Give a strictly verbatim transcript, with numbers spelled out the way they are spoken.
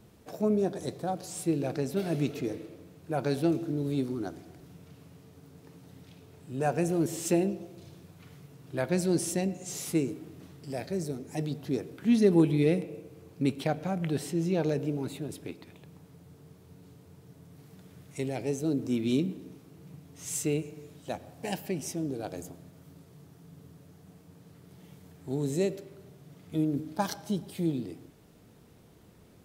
Première étape, c'est la raison habituelle, la raison que nous vivons avec. La raison saine, la raison saine, c'est la raison habituelle, plus évoluée, mais capable de saisir la dimension spirituelle. Et la raison divine, c'est la perfection de la raison. Vous êtes une particule